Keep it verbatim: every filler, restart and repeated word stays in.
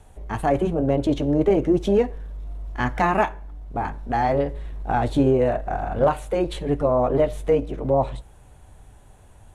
អាស័យទីមិនមែនជាជំងឺទេគឺជាអាការៈបាទដែលជា last stage ឬក៏ late stage របស់